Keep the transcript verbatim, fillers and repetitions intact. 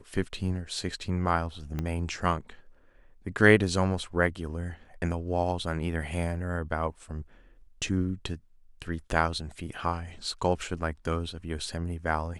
fifteen or sixteen miles of the main trunk. The grade is almost regular, and the walls on either hand are about from two to three thousand feet high, sculptured like those of Yosemite Valley.